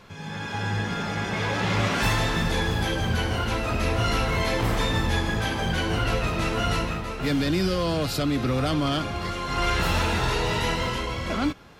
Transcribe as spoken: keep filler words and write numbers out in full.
Bienvenidos a mi programa.